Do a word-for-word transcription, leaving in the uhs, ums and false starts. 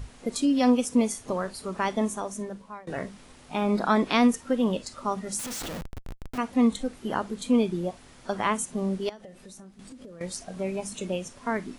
The two youngest Miss Thorpes were by themselves in the parlour, and on Anne's quitting it to call her sister, Catherine took the opportunity of asking the other for some particulars of their yesterday's party.